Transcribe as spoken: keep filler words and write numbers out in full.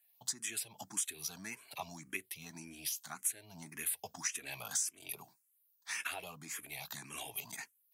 Pocit, že jsem opustil Zemi a můj byt je nyní ztracen někde v opuštěném vesmíru. Hádal bych v nějaké mlhovině.